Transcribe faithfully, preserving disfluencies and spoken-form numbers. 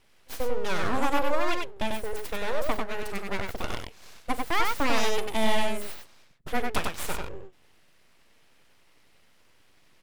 So now we have a more business terms that I want to talk about today. The first one is production.